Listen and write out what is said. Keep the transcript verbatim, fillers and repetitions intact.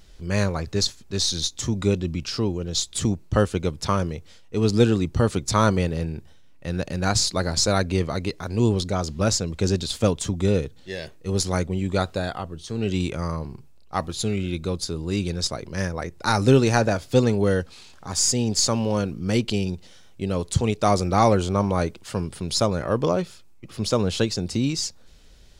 man, like this this is too good to be true, and it's too perfect of timing. It was literally perfect timing, and and and that's, like I said, I give I get I knew it was God's blessing because it just felt too good. Yeah. It was like when you got that opportunity um opportunity to go to the league, and it's like, man, like I literally had that feeling where I seen someone making, you know, twenty thousand dollars, and I'm like, from from selling Herbalife, from selling shakes and teas.